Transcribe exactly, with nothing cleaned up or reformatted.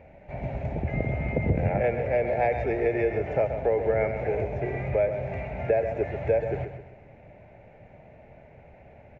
And, and actually, it is a tough program, to, to, but that's the that's the.